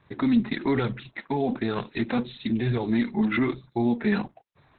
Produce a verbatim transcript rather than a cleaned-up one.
Le Comité olympique européen et participe désormais aux Jeux européens.